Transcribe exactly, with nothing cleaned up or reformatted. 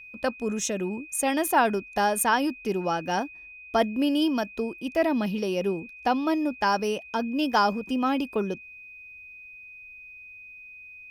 ಪುರುಷರು ಸೆಣಸಾಡುತ್ತಾ ಸಾಯುತ್ತಿರುವಾಗ, ಪದ್ಮಿನಿ ಮತ್ತು ಇತರ ಮಹಿಳೆಯರು ತಮ್ಮನ್ನು ತಾವೇ ಅಗ್ನಿಗಾಹುತಿ ಮಾಡಿಕೊಳ್ಳುತ್ತಾರೆ.